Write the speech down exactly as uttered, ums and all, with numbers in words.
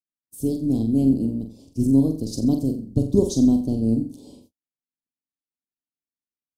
סרט מהמם עם תזמורת, שמעת, בטוח שמעת עליהם.